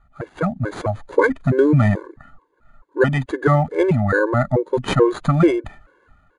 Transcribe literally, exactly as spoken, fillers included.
I felt myself quite a new man, ready to go anywhere my uncle chose to lead.